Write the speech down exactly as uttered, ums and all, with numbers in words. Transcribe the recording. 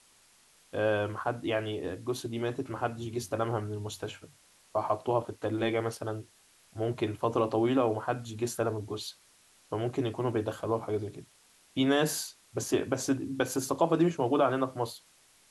آه، محد يعني الجثة دي ماتت، محدش جه استلمها من المستشفى، فحطوها في التلاجة مثلا ممكن فترة طويلة ومحدش جه استلم الجثة، فممكن يكونوا بيدخلوها في حاجة زي كده. في ناس، بس بس بس الثقافة دي مش موجودة عندنا في مصر.